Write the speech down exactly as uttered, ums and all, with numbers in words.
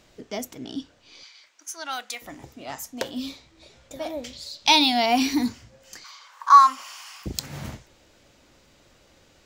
with Destiny. Looks a little different if you ask me. It does. Anyway, um,